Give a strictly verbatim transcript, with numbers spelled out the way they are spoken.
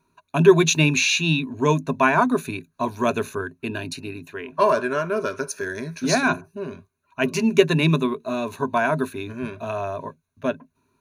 under which name she wrote the biography of Rutherford in nineteen eighty-three. Oh, I did not know that. That's very interesting. Yeah. Hmm. I didn't get the name of the of her biography, mm-hmm. uh, or, but